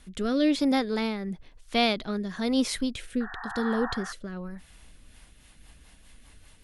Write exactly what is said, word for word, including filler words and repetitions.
Dwellers in that land fed on the honey-sweet fruit of the lotus flower.